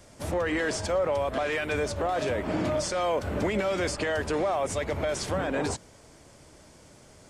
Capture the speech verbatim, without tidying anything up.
Four years total by the end of this project. So we know this character well. It's like a best friend. And it's